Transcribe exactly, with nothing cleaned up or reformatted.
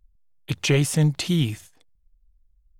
adjacent teeth,